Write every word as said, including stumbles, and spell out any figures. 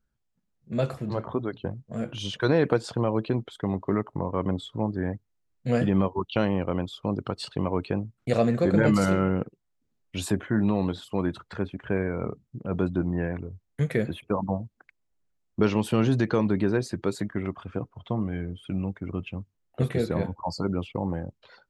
Macroud. Macroud, ok. Ouais. Je je connais les pâtisseries marocaines parce que mon coloc me ramène souvent des. Il est Ouais. marocain et il ramène souvent des pâtisseries marocaines. Il ramène quoi Et comme même, pâtisserie? euh, je sais plus le nom, mais ce sont des trucs très sucrés euh, à base de miel. C'est Ok. super bon. Bah, je m'en souviens juste des cornes de gazelle, c'est pas celle que je préfère pourtant, mais c'est le nom que je retiens. Parce Ok, que c'est un ok. nom français, bien sûr, mais.